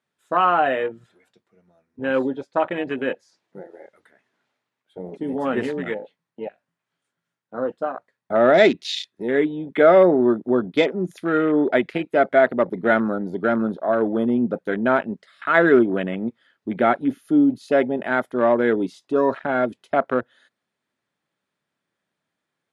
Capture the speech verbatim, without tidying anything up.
Five. Do we have to put them on? No, we're just talking into this. Right, right, okay. So two, one, here we go. Yeah. All right, talk. All right, there you go. We're, we're getting through. I take that back about the Gremlins. The Gremlins are winning, but they're not entirely winning. We got you food segment after all there. We still have Tepper.